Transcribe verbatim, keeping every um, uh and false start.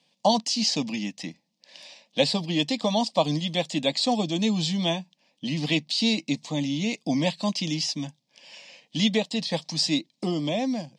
Anti-sobriété. La sobriété commence par une liberté d'action redonnée aux humains, livrés pieds et poings liés au mercantilisme. Liberté de faire pousser eux-mêmes